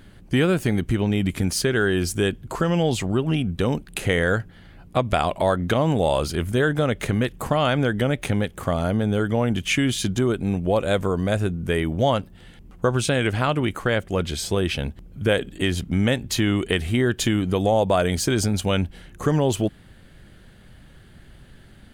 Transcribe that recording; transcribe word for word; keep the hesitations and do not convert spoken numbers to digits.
The other thing that people need to consider is that criminals really don't care about our gun laws. If they're going to commit crime, they're going to commit crime, and they're going to choose to do it in whatever method they want. Representative, how do we craft legislation that is meant to adhere to the law-abiding citizens when criminals will